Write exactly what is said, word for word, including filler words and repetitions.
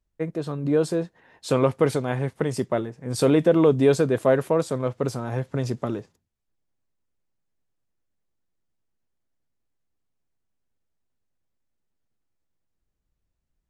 que son dioses son los personajes principales. En Solitaire los dioses de Fire Force son los personajes principales.